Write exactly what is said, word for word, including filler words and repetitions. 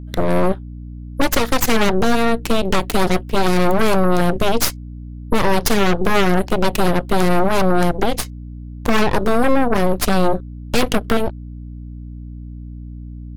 mutoka terebolo ki dakika pyera angwen wiye abic me o terebolo ki dakika pyera angwen wiye abic pol abongo me wang ceng ento piny